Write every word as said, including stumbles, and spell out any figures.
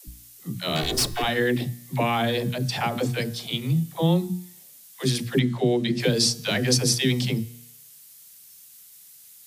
uh, inspired by a Tabitha King poem, which is pretty cool because I guess that's Stephen King